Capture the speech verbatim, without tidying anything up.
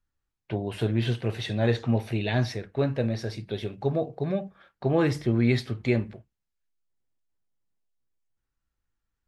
tus servicios profesionales como freelancer. Cuéntame esa situación. ¿Cómo, cómo, cómo distribuyes tu tiempo?